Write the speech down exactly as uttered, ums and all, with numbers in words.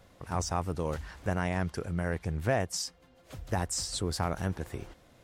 El Salvador than I am to American vets, that's suicidal empathy.